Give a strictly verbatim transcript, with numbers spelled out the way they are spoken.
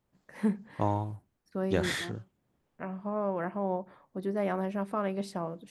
哦，所以呢，也是。然后然后我就在阳台上放了一个小